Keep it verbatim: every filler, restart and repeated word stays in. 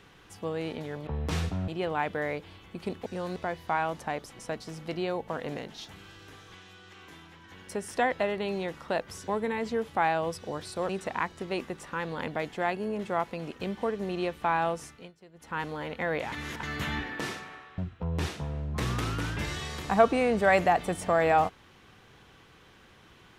In your media library, you can only by file types such as video or image. To start editing your clips, organize your files or sort. You need to activate the timeline by dragging and dropping the imported media files into the timeline area. I hope you enjoyed that tutorial.